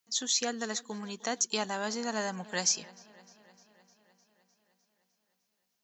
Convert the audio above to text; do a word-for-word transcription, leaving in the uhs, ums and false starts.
social de les comunitats i a la base de la democràcia.